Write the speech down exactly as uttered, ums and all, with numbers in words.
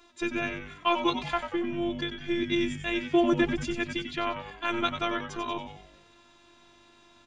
Today, I've got Catherine Morgan, who is a former deputy head teacher and lab director of